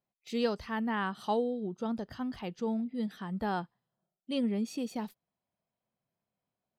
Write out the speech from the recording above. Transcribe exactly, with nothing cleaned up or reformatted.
只有他那毫无武装的慷慨中蕴含的令人卸下